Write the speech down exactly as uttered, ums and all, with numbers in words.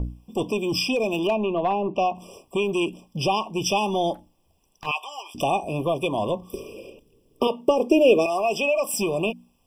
potevi uscire negli anni novanta, quindi già diciamo adulta in qualche modo, appartenevano a una generazione